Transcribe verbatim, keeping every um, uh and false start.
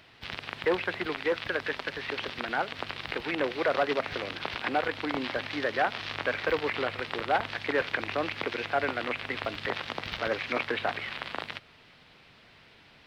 Heus ací l'objecte d'aquesta sessió setmanal que avui inaugura Ràdio Barcelona. Anar recollint d'ací d'allà per fer-vos-les recordar aquelles cançons que abraçaren la nostra infantesa, la dels nostres avis.